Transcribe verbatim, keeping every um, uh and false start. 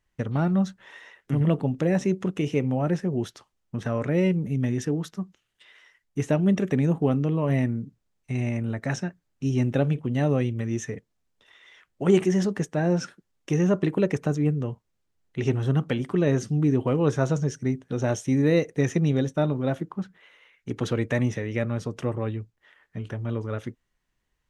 hermanos, pero me Ujú. lo compré así porque dije, me voy a dar ese gusto. O sea, ahorré y me di ese gusto. Y estaba muy entretenido jugándolo en, en la casa y entra mi cuñado y me dice, oye, ¿qué es eso que estás, qué es esa película que estás viendo? Le dije, no es una película, es un videojuego, es Assassin's Creed. O sea, así de, de ese nivel estaban los gráficos y pues ahorita ni se diga, no es otro rollo el tema de los gráficos.